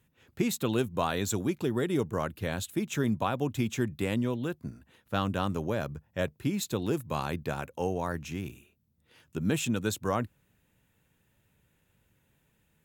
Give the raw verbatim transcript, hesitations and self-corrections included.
Peace to Live By is a weekly radio broadcast featuring Bible teacher Daniel Litton, found on the web at peace to live by dot org. The mission of this broadcast